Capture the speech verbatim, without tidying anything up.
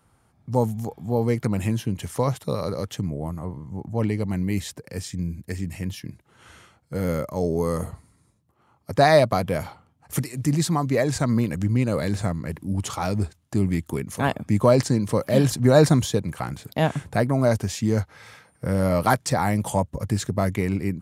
hvor, hvor, hvor vægter man hensyn til fosteret og, og til moren, og hvor, hvor ligger man mest af sin, af sin hensyn. Øh, og, øh, og der er jeg bare der. For det, det er ligesom om, vi alle sammen mener, vi mener jo alle sammen, at uge tredive, det vil vi ikke gå ind for. Nej. Vi går altid ind for, alle, vi vil alle sammen sætte en grænse. Ja. Der er ikke nogen af os, der siger, øh, ret til egen krop, og det skal bare gælde ind